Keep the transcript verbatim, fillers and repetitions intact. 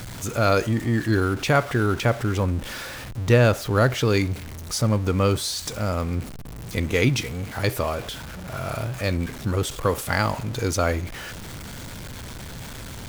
Uh, your, your chapter chapters on deaths were actually some of the most um, engaging, I thought, uh, and most profound as I